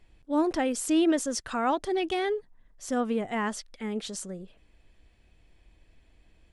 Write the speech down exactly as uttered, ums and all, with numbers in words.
"Won't I see Missus Carleton again?" Sylvia asked anxiously.